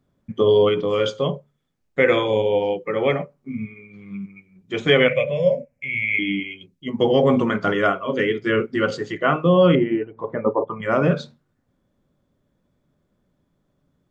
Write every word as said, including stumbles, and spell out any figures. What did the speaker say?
y todo esto. Pero, pero bueno, mm, yo estoy abierto a todo y, y un poco con tu mentalidad, ¿no? De ir di- diversificando, ir cogiendo oportunidades.